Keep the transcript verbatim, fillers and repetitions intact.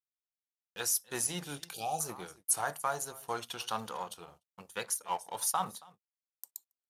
Es besiedelt grasige, zeitweise feuchte Standorte und wächst auch auf Sand.